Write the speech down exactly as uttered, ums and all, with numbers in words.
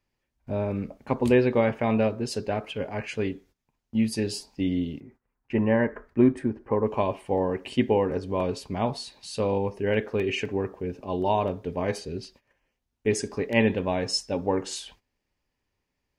Um, a couple days ago I found out this adapter actually uses the generic Bluetooth protocol for keyboard as well as mouse, so theoretically it should work with a lot of devices, basically any device that works